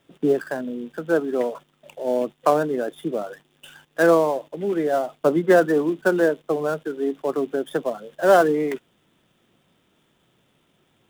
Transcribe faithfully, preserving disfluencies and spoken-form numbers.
တရားခံတွေဆက်ဆက်ပြီးတော့တောင်းရနေတာရှိပါတယ်အဲ့တော့အမှုတွေကဗပြီးပြသေးဘူးဆက်လက်စုံစမ်းစစ်ဆေးဖော်ထုတ်ဆဲဖြစ်ပါတယ်အဲ့ဒါတွေ